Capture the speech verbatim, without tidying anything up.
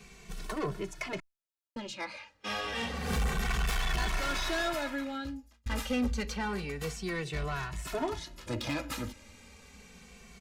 Oh, it's kind of finisher. That's our show, everyone. I came to tell you this year is your last. What? They can't...